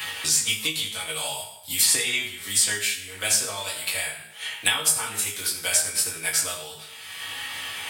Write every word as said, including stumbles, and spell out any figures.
Because you think you've done it all. You've saved, you've researched, you've invested all that you can. Now it's time to take those investments to the next level.